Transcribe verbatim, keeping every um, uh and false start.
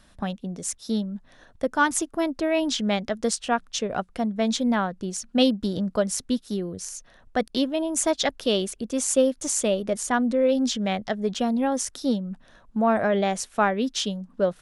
point in the scheme. The consequent derangement of the structure of conventionalities may be inconspicuous, but even in such a case it is safe to say that some derangement of the general scheme, more or less far-reaching, will